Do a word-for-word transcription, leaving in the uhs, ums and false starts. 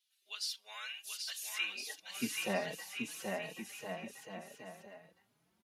was once a sea. He said, he said, he said, he said, he said.